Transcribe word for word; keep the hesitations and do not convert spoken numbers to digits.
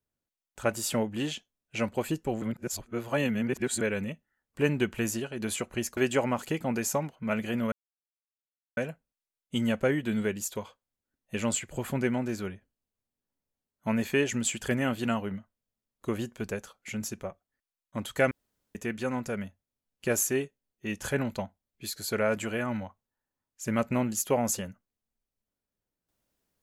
Tradition oblige, j'en profite pour vous dire que vous aurez aimé de cette belle année, pleine de plaisir et de surprises. Vous avez dû remarquer qu'en décembre, malgré Noël, il n'y a pas eu de nouvelle histoire, et j'en suis profondément désolé. En effet, je me suis traîné un vilain rhume. Covid peut-être, je ne sais pas. En tout cas, ma était bien entamée, cassée, et très longtemps, puisque cela a duré un mois. C'est maintenant de l'histoire ancienne.